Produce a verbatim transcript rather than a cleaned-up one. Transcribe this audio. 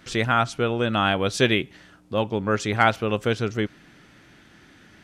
Mercy Hospital in Iowa City. Local Mercy Hospital officials